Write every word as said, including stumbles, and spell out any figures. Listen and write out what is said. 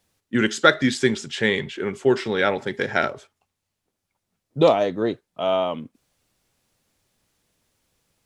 you would expect these things to change. And unfortunately, I don't think they have. No, I agree. Um,